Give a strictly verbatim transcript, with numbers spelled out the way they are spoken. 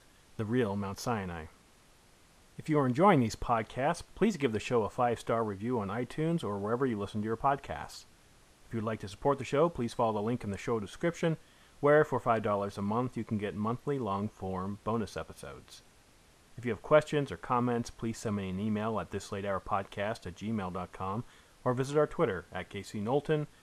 the real Mount Sinai. If you are enjoying these podcasts, please give the show a five-star review on iTunes or wherever you listen to your podcasts. If you'd like to support the show, please follow the link in the show description, where for five dollars a month you can get monthly long-form bonus episodes. If you have questions or comments, please send me an email at this late hour podcast at gmail dot com or visit our Twitter at Casey Knowlton